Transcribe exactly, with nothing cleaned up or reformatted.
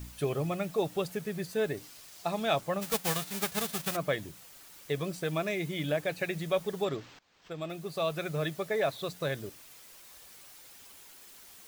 चोरମାନଙ୍କ उपस्थिति विषय रे आमे आपणक पड़ोसी सूचना पाइलु एवं सेमाने एही इलाका छाड़ी जीवा पूर्वरु सेमानंकु सहजरे धरि पकाई आश्वस्त हेलु।